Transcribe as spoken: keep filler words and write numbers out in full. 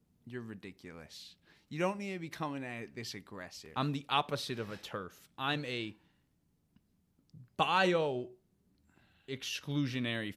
You're ridiculous. You don't need to be coming at it this aggressive. I'm the opposite of a turf. I'm a bio exclusionary